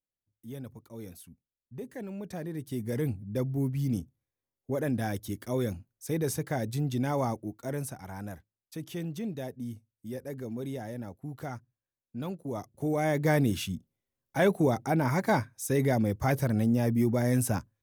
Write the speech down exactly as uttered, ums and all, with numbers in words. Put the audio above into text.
ya nufi ƙauyensu. Dukkanin mutane da ke garin dabbobi ne, waɗanda ke ƙauyen sai da suka jinjina wa ƙoƙarinsa a ranar. Cikin jin daɗi ya ɗaga murya yana kuka, nan kuwa kowa ya gane shi. Ai kuwa ana haka sai ga mai fatar nan ya biyo bayansa